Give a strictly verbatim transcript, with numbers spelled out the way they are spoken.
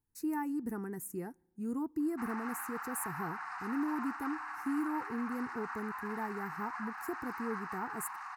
एशियाई भ्रमणस्य यूरोपीय भ्रमणस्य च सह अनुमोदितं हीरो इण्डियन् ओपन् क्रीडायाः मुख्यप्रतियोगिता अस्ति।